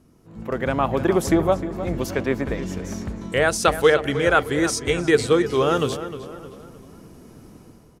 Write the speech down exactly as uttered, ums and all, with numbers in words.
Programa Rodrigo Silva, em busca de evidências. Essa foi a primeira vez em dezoito anos